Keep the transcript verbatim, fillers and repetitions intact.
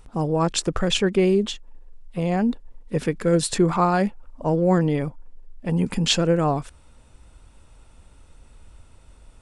I'll watch the pressure gauge, and if it goes too high, I'll warn you, and you can shut it off.